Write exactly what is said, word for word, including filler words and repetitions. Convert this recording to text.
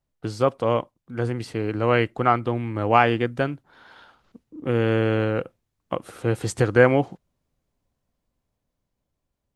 بالظبط اه، لازم يس... اللي هو يكون عندهم وعي جدا آه، في في استخدامه.